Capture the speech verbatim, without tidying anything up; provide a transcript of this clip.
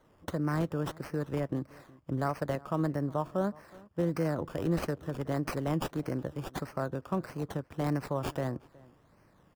Mai durchgeführt werden. Im Laufe der kommenden Woche will der ukrainische Präsident Selenskyj dem Bericht zufolge konkrete Pläne vorstellen.